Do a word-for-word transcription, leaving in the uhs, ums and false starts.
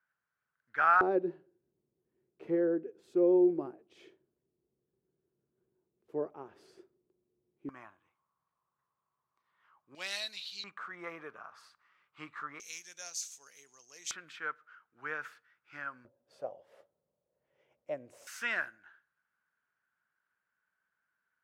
God cared so much for us, humanity. When He created us, He created us for a relationship with Himself. And sin